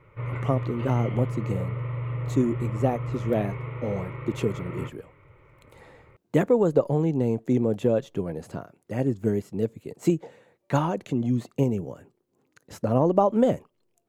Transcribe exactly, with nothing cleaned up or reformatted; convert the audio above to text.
and prompting God once again to exact his wrath on the children of Israel. Deborah was the only named female judge during this time. That is very significant. See, God can use anyone. It's not all about men.